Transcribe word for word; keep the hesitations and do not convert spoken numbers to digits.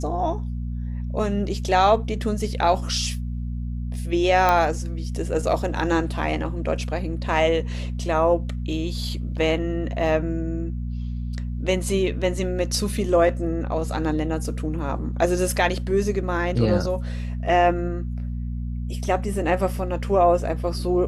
so. Und ich glaube, die tun sich auch schwer, so wie ich das, also auch in anderen Teilen, auch im deutschsprachigen Teil, glaube ich, wenn, ähm, wenn sie, wenn sie mit zu vielen Leuten aus anderen Ländern zu tun haben. Also das ist gar nicht böse gemeint ja. oder so. Ähm, ich glaube, die sind einfach von Natur aus einfach so